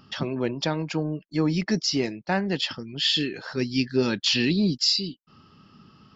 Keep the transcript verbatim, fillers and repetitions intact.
程文章中有一个简单的程式和一个直译器。